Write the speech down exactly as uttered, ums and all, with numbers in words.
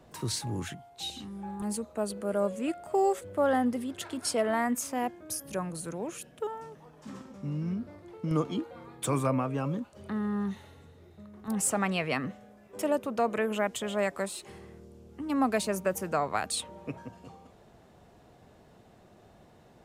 służyć? Zupa z borowików, polędwiczki cielęce, pstrąg z rusztu. Mm, no i co zamawiamy? Mm, sama nie wiem. Tyle tu dobrych rzeczy, że jakoś nie mogę się zdecydować.